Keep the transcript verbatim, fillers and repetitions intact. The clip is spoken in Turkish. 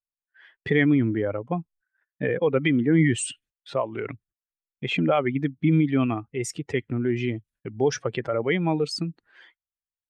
Premium bir araba. E, o da bir milyon yüz sallıyorum. E şimdi abi gidip bir milyona eski teknoloji, boş paket arabayı mı alırsın?